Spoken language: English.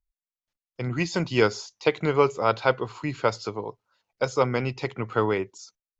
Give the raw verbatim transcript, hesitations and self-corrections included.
In recent years, Teknivals are a type of free festival, as are many techno parades.